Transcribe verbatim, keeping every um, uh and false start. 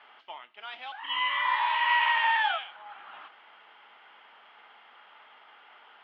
Farm, can I help you?